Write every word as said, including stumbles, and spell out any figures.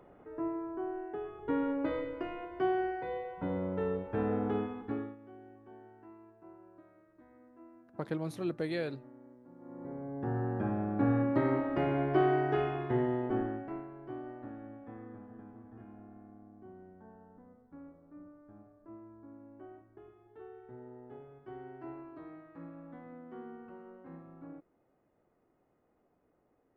Para que el monstruo le pegue a él.